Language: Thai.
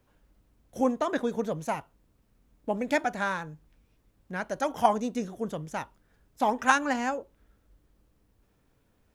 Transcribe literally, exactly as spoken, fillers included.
คุณต้องไปคุยคุณสมศักดิ์ผมเป็นแค่ประธานนะแต่เจ้าของจริงๆคือคุณสมศักดิ์สองครั้งแล้ว